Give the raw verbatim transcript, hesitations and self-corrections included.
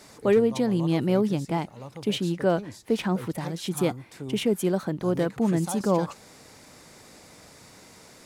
我认为这里面没有掩盖，这是一个非常复杂的事件，这涉及了很多的部门机构。